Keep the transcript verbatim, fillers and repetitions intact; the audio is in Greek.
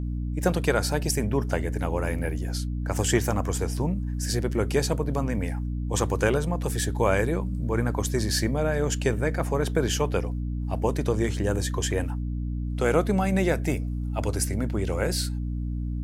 Ήταν το κερασάκι στην τούρτα για την αγορά ενέργειας, καθώς ήρθαν να προσθεθούν στις επιπλοκές από την πανδημία. Ως αποτέλεσμα, το φυσικό αέριο μπορεί να κοστίζει σήμερα έως και δέκα φορές περισσότερο από ό,τι το δύο χιλιάδες είκοσι ένα. Το ερώτημα είναι γιατί, από τη στιγμή που οι ροές